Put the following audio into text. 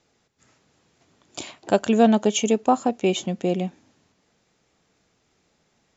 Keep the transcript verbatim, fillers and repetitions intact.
как львенок и черепаха песню пели